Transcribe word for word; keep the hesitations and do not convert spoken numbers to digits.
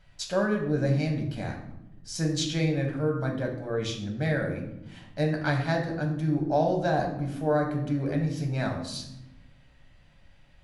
started with a handicap, since Jane had heard my declaration to Mary, and I had to undo all that before I could do anything else.